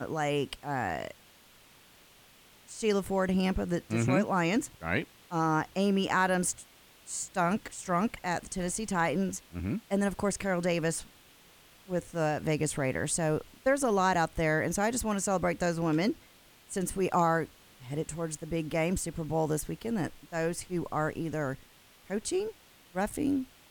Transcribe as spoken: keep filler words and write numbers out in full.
like uh, Sheila Ford Hamp of the Detroit mm-hmm. Lions. Right. Uh, Amy Adams Stunk Strunk at the Tennessee Titans. Mm-hmm. And then, of course, Carol Davis with the Vegas Raiders. So there's a lot out there. And so I just want to celebrate those women since we are headed towards the big game, Super Bowl this weekend, that those who are either coaching, roughing,